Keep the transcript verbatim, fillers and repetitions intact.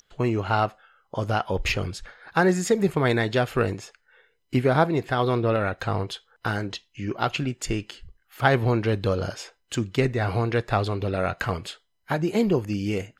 when you have other options. And it's the same thing for my Naija friends. If you're having a one thousand dollars account and you actually take five hundred dollars to get their one hundred thousand dollars account, at the end of the year,